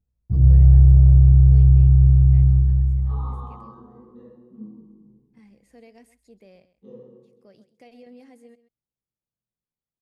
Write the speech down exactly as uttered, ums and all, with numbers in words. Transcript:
起こる謎を解いていくみたいなお話なんですけど、ねうん、はい、それが好きで結構一回読み始め